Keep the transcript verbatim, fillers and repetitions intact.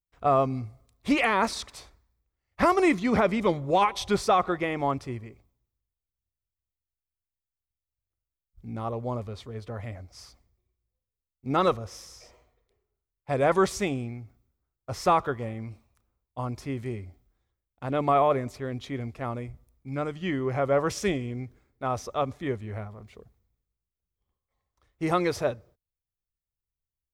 Um, he asked, how many of you have even watched a soccer game on T V? Not a one of us raised our hands. None of us had ever seen a soccer game on T V. I know my audience here in Cheatham County, none of you have ever seen, now a few of you have, I'm sure. He hung his head.